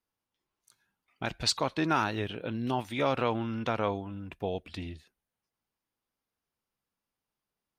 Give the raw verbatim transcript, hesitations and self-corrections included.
Mae'r pysgodyn aur yn nofio rownd a rownd bob dydd.